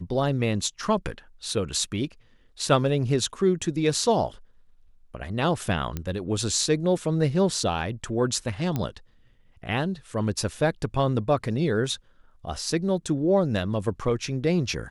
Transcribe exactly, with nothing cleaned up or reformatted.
blind man's trumpet, so to speak, summoning his crew to the assault, but I now found that it was a signal from the hillside towards the hamlet, and, from its effect upon the buccaneers, a signal to warn them of approaching danger.